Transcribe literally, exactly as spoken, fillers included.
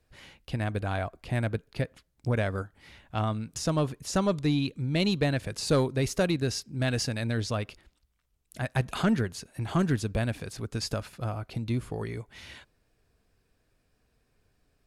cannabidiol, cannabis, whatever. Um, some of some of the many benefits. So they studied this medicine, and there's like I, I, hundreds and hundreds of benefits what this stuff uh, can do for you.